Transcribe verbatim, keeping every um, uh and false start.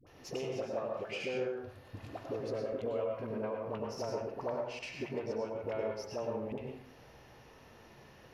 Seems I thought for sure there was like oil coming out one side of the clutch because of what the guy was telling me.